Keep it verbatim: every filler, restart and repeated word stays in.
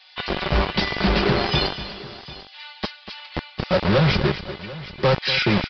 Однажды, падший